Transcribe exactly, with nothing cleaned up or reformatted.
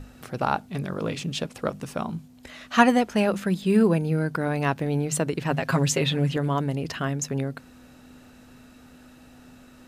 for that in their relationship throughout the film. How did that play out for you when you were growing up? I mean, you said that you've had that conversation with your mom many times when you were